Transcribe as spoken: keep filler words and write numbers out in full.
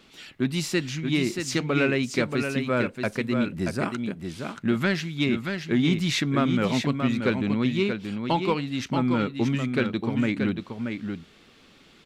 Le dix-sept juillet, Sirbalaïka Festival Académique des Arts. Le vingt juillet, Yiddish Mam, rencontre musicale de Noyer. Encore Yiddish Mam au musical de Cormeilles.